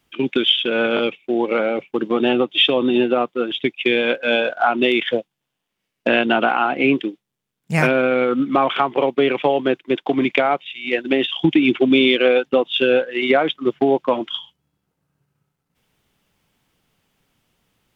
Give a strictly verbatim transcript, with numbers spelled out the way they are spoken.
routes uh, voor, uh, voor de Bonaire. Dat is dan inderdaad een stukje uh, A negen uh, naar de A één toe. Ja. Uh, maar we gaan proberen vooral met, met communicatie en de mensen goed te informeren dat ze juist aan de voorkant